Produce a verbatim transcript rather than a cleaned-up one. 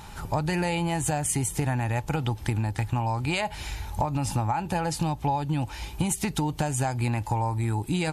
odeljenja za asistirane reproduktivne tehnologije, odnosno vantelesnu oplodnju Instituta za ginekologiju i